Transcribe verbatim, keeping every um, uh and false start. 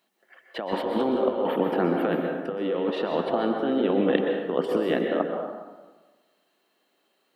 小说中的副成分则由小川真由美所饰演的。